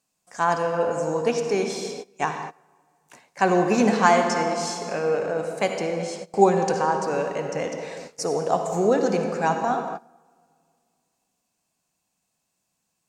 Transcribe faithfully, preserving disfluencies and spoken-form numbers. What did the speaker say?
gerade so richtig, ja, kalorienhaltig, äh, fettig, Kohlenhydrate enthält. So, und obwohl du dem Körper